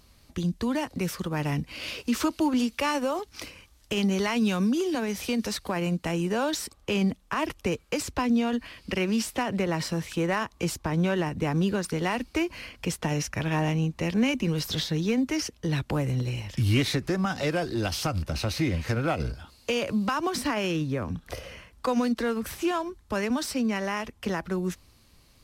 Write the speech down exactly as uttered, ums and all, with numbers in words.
Pintura de Zurbarán, y fue publicado en el año mil novecientos cuarenta y dos en Arte Español, revista de la Sociedad Española de Amigos del Arte, que está descargada en internet y nuestros oyentes la pueden leer. Y ese tema era las santas, así en general. Eh, vamos a ello. Como introducción podemos señalar que la producción